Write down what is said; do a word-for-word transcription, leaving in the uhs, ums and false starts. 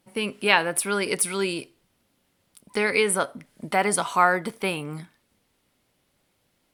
I think, yeah, that's really, it's really, there is a, that is a hard thing